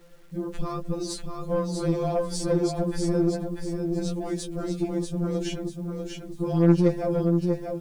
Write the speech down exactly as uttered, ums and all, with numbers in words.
Your papa's causing off sense of sin, his voice breaking his emotion, gone to heaven,